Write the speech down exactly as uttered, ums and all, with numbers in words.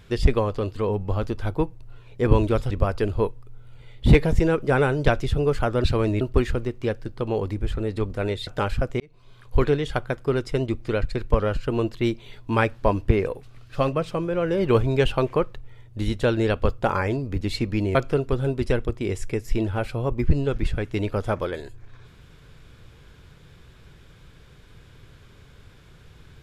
দেশে গণতন্ত্র অব্যাহত থাকুক এবং যথা নির্বাচন হোক। শেখ হাসিনা জানান, জাতিসংঘ সাধারণ সভায় নির্বাচন পরিষদের তিয়াত্তরতম অধিবেশনে যোগদানের তাঁর সাথে হোটেলে সাক্ষাৎ করেছেন যুক্তরাষ্ট্রের পররাষ্ট্রমন্ত্রী মাইক পম্পেও। সংবাদ সম্মেলনে রোহিঙ্গা সংকট, ডিজিটাল নিরাপত্তা আইন, বিদেশি বিনিয়োগ, প্রাক্তন প্রধান বিচারপতি এস কে সিনহা সহ বিভিন্ন বিষয়ে তিনি কথা বলেন।